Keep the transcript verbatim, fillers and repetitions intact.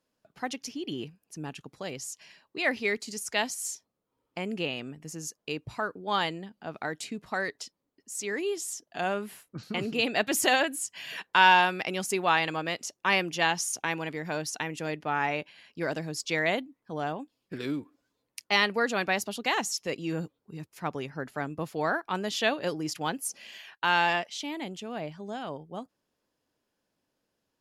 Project Tahiti. It's a magical place. We are here to discuss Endgame. This is a part one of our two-part series of Endgame episodes, um, and you'll see why in a moment. I am Jess. I'm one of your hosts. I'm joined by your other host, Jared. Hello. Hello. And we're joined by a special guest that you have probably heard from before on the show, at least once. Uh, Shannon Joy, hello. Well,